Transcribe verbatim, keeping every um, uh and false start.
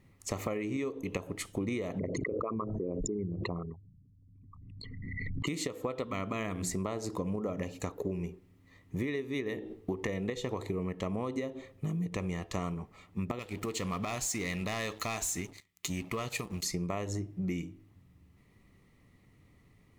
Safari hiyo itakuchukulia dakika kama thelathini na tano. Kisha fuata barabara ya Msimbazi kwa muda wa dakika kumi. Vile vile utaendesha kwa kilomita moja na mita mia tano mpaka kituo cha mabasi yaendayo kasi kiitwacho Msimbazi B.